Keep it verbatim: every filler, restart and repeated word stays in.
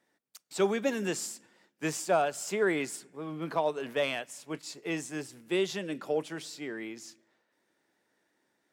So we've been in this this uh, series, what we've been called Advance, which is this vision and culture series